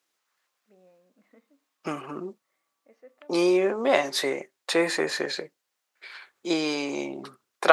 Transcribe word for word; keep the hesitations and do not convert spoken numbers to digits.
Bien. Ujú. Eso está muy Y bien. bien, sí, sí, sí, sí, sí. Y